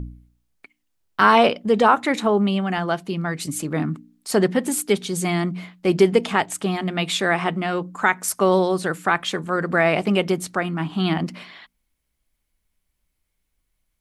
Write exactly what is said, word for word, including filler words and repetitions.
I, the doctor told me when I left the emergency room, so they put the stitches in, they did the CAT scan to make sure I had no cracked skulls or fractured vertebrae. I think I did sprain my hand.